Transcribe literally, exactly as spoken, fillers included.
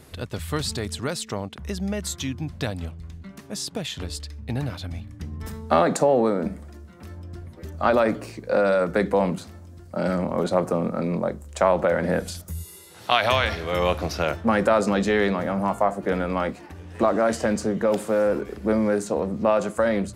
At the First Dates restaurant is med student Daniel, a specialist in anatomy. I like tall women. I like uh, big bums. Um, I always have them, and like childbearing hips. Hi, hi. You're very welcome, sir. My dad's Nigerian, like I'm half African, and like black guys tend to go for women with sort of larger frames.